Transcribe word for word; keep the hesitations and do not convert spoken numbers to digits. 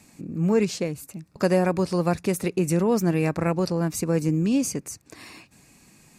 море счастья. Когда я работала в оркестре Эдди Рознера, я проработала там всего один месяц.